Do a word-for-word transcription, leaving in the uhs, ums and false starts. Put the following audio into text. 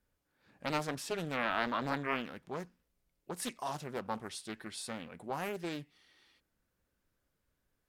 And as I'm sitting there, I'm, I'm wondering, like, what, what's the author of that bumper sticker saying? Like, why are they